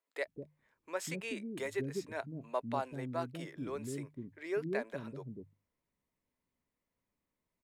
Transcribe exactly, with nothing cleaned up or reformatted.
ꯇꯦ꯫ ꯃꯁꯤꯒꯤ ꯒꯦꯖꯦꯠ ꯑꯁꯤꯅ ꯃꯄꯥꯟ ꯂꯩꯕꯥꯛꯀꯤ ꯂꯣꯟꯁꯤꯡ ꯔꯤꯑꯦꯜ ꯇꯥꯏꯝꯗ ꯍꯟꯗꯣꯛ